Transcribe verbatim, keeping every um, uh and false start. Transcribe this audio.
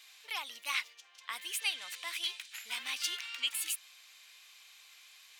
Réalité. À Disneyland Paris, la magie n'existe